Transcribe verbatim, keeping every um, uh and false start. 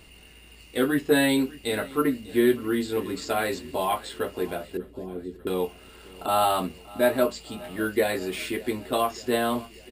Everything in a pretty good, reasonably sized box, roughly about this size or so. Um, that helps keep your guys' shipping costs down.